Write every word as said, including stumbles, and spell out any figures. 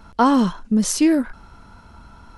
Ah, monsieur!